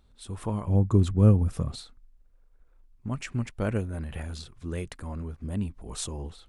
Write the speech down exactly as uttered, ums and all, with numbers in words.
So far all goes well with us. Much, much better than it has of late gone with many poor souls.